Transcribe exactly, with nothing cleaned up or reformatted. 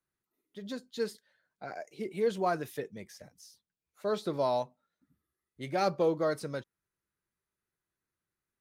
Just, just uh, he, here's why the fit makes sense. First of all, you got Bogaerts and Machado.